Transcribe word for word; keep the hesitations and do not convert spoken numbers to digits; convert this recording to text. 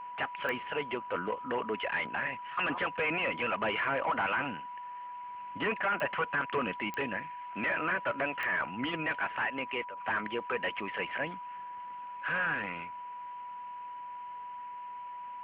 จับใส่ใส่ยกตัวโลโลโดยจะไอ้ได้มันจังเป็นเนี่ยยังละใบหายอ้อดาลันยังการแต่ทั่วตามตัวหนึ่งตีตัวไหนเนี่ยน่าตัดดังถามมีเนี่ยกระสายเนี่ยเกตัดตามเยอะไปได้ช่วยใส่ใส่ให้